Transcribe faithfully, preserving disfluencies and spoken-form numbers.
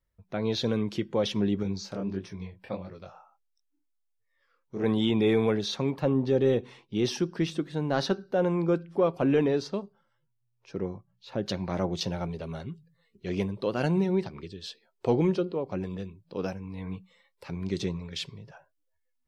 땅에서는 기뻐하심을 입은 사람들 중에 평화로다. 우리는 이 내용을 성탄절에 예수 그리스도께서 나셨다는 것과 관련해서 주로 살짝 말하고 지나갑니다만 여기에는 또 다른 내용이 담겨져 있어요. 복음 전도와 관련된 또 다른 내용이 담겨져 있는 것입니다.